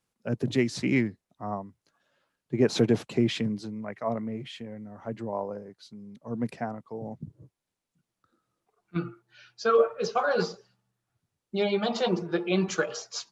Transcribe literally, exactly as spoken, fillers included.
at the J C um, to get certifications in like automation or hydraulics and or mechanical. So as far as, you know, you mentioned the interests